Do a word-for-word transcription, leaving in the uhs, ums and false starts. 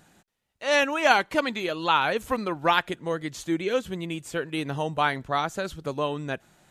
And we are coming to you live from the Rocket Mortgage Studios when you need certainty in the home buying process with a loan that